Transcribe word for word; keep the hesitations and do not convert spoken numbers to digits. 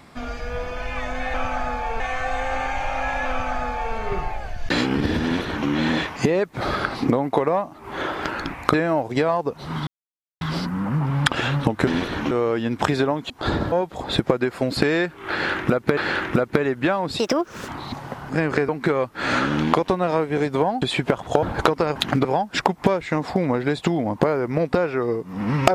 Yep, donc voilà, et on regarde. Donc il euh, y a une prise de langue qui est propre, c'est pas défoncé. L'appel, l'appel est bien aussi. C'est tout. Donc euh, quand on a reviré devant, c'est super propre. Quand on a devant, je coupe pas, je suis un fou, moi je laisse tout. Moi. Pas de montage. Euh,